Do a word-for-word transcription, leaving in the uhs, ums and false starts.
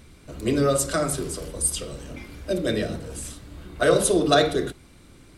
Minerals Councils of Australia, and many others. I also would like to